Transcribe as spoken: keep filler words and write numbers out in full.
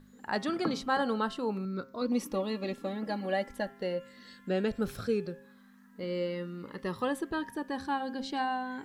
הג'ונגל נשמע לנו משהו מאוד מסתורי, ולפעמים גם אולי קצת באמת מפחיד. אתה יכול לספר קצת איך ההרגשה